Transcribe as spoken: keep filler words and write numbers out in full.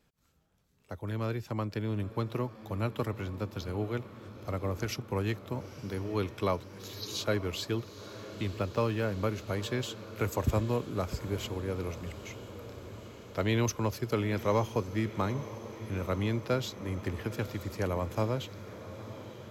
La Comunidad de Madrid ha mantenido un encuentro con altos representantes de Google para conocer su proyecto de Google Cloud Cyber Shield, implantado ya en varios países, reforzando la ciberseguridad de los mismos. También hemos conocido la línea de trabajo de DeepMind en herramientas de inteligencia artificial avanzadas